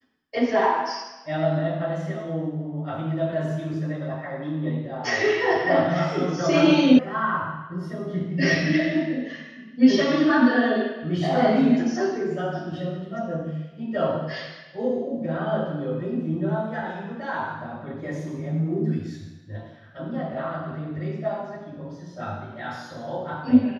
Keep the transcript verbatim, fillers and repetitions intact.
Exato. Ela, né, parecia o o Avenida Brasil, você lembra da Carminha e da aquela relação jogada pra Sim. cá, e não sei o quê. Me chame de madame. Me É chame de isso. exato, me chame de madame. Então, o o gato, meu, bem-vindo à viagem do gato, tá, porque, assim, é muito isso, né. A minha gata eu tenho três gatas aqui, como você sabe, é a Sol, a Té Uhum.